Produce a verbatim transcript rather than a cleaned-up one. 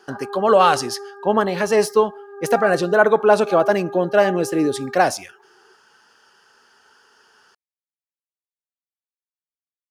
¿Cómo lo haces? ¿Cómo manejas esto, esta planeación de largo plazo que va tan en contra de nuestra idiosincrasia?